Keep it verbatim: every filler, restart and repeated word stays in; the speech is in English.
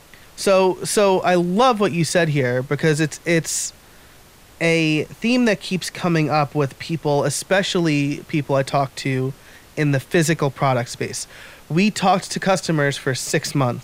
So so I love what you said here, because it's it's a theme that keeps coming up with people, especially people I talk to in the physical product space. We talked to customers for six months